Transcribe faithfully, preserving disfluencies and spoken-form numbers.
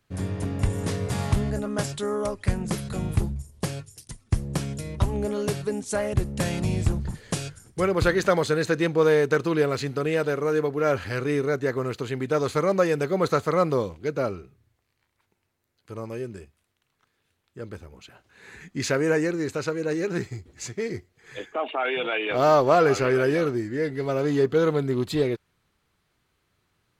I'm gonna master all kinds of kung fu. I'm gonna live inside a tiny zoo. Bueno, pues aquí estamos en este tiempo de tertulia en la sintonía de Radio Popular, Herri Ratia, con nuestros invitados. Fernando Allende, ¿cómo estás, Fernando? ¿Qué tal? Fernando Allende. Ya empezamos ya. ¿Y Xavier Ayerdi? ¿Está Xavier Ayerdi? Sí. Está Xavier Ayerdi. Ah, vale, Xavier Ayerdi. Bien, qué maravilla. Y Pedro Mendiguchía. Que...